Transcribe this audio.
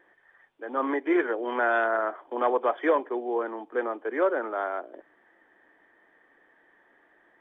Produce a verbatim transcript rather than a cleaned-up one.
de no admitir una, una votación que hubo en un pleno anterior, en la